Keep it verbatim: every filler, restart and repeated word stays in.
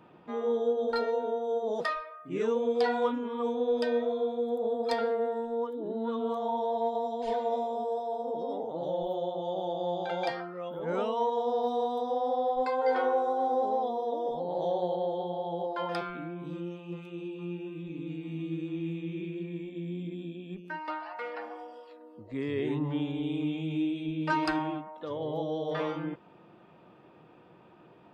Geniton